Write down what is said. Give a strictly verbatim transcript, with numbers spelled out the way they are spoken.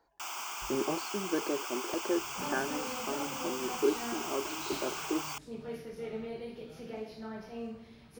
Im Osten wird der komplette Kernraum vom größten Augsburger Fluss